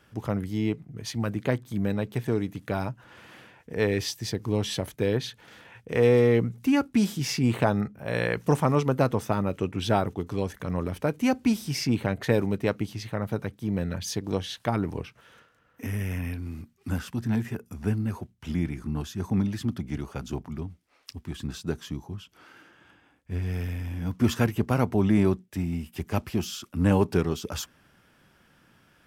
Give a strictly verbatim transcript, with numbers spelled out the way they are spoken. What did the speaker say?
που είχαν βγει σημαντικά κείμενα και θεωρητικά ε, στις εκδόσεις αυτές. Ε, τι απήχηση είχαν, ε, προφανώς μετά το θάνατο του Ζάρκου εκδόθηκαν όλα αυτά, τι απήχηση είχαν, ξέρουμε τι απήχηση είχαν αυτά τα κείμενα στις εκδόσεις Κάλυβος? Ε, να σας πω την αλήθεια, δεν έχω πλήρη γνώση. Έχω μιλήσει με τον κύριο Χατζόπουλο, ο οποίος είναι συνταξιούχος, ε, ο οποίος χάρηκε πάρα πολύ ότι και κάποιος νεότερος, ας